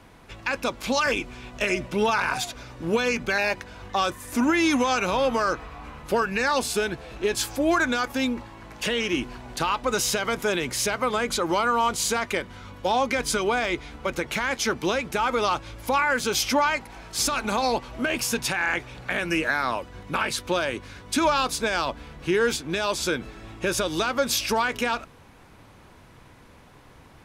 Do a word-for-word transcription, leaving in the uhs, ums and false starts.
At the plate, a blast. Way back, a three-run homer for Nelson. It's four to nothing. Katie, top of the seventh inning. Seven lengths, a runner on second. Ball gets away, but the catcher, Blake Davila, fires a strike. Sutton Hole makes the tag and the out. Nice play. Two outs now. Here's Nelson. His eleventh strikeout